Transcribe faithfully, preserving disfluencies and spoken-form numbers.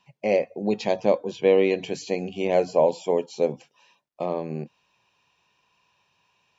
uh, which I thought was very interesting. He has all sorts of um,